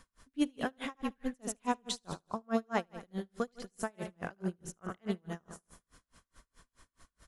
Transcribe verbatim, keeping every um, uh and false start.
to be the unhappy Princess Cabbage-Stalk all my life and inflict the sight of my ugliness on anyone else.